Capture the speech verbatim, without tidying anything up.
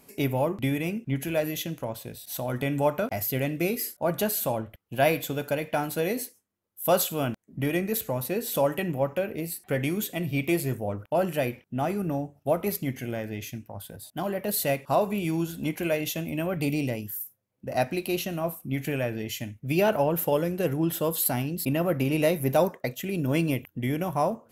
evolved during neutralization process? Salt and water, acid and base, or just salt? Right, so the correct answer is first one. During this process, salt and water is produced and heat is evolved. Alright, now you know what is neutralization process. Now let us check how we use neutralization in our daily life. The application of neutralization. We are all following the rules of science in our daily life without actually knowing it. Do you know how?